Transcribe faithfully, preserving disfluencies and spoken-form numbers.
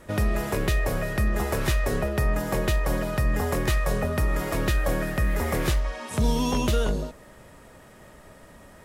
Voelde